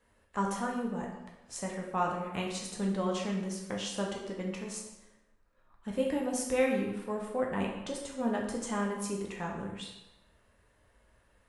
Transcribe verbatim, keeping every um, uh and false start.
"I'll tell you what," said her father, anxious to indulge her in this fresh subject of interest. "I think I must spare you for a fortnight, just to run up to town and see the travellers."